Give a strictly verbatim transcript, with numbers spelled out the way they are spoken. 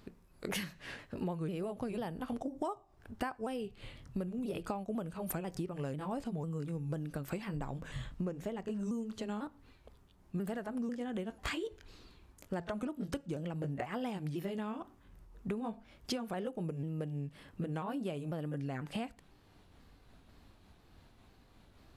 Mọi người hiểu không? Có nghĩa là nó không có work that way. Mình muốn dạy con của mình không phải là chỉ bằng lời nói thôi mọi người, nhưng mà mình cần phải hành động. Mình phải là cái gương cho nó, mình phải là tấm gương cho nó để nó thấy là trong cái lúc mình tức giận là mình đã làm gì với nó, đúng không? Chứ không phải lúc mà mình mình mình nói vậy mà mình làm khác.